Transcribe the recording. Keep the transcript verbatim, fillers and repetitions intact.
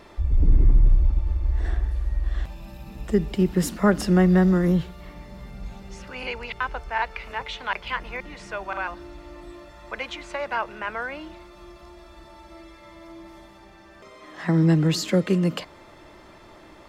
The deepest parts of my memory. Sweetie, we have a bad connection. I can't hear you so well. What did you say about memory? I remember stroking the cat.